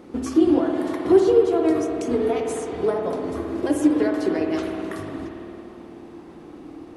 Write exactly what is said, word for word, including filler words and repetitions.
Teamwork, pushing each other to the next level. Let's see what they're up to right now.